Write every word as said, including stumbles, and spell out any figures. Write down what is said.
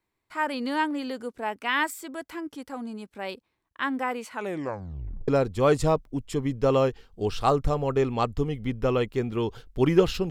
थारैनो आंनि लोगोफ्रा गासिबो थांखि थावनिनिफ्राय आं गारि सालायलां জেলার জয়ঝাপ উচ্চ বিদ্যালয় ও সালথা মডেল মাধ্যমিক বিদ্যালয় কেন্দ্র পরিদর্শন